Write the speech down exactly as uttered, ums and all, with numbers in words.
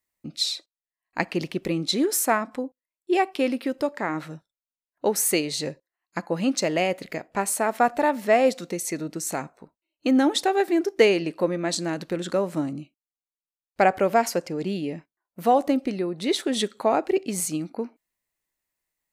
aquele que prendia o sapo e aquele que o tocava. Ou seja, a corrente elétrica passava através do tecido do sapo e não estava vindo dele, como imaginado pelos Galvani. Para provar sua teoria, Volta empilhou discos de cobre e zinco